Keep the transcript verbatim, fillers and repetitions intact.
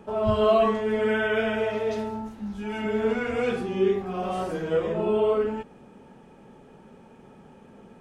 아멘. 주직하세요.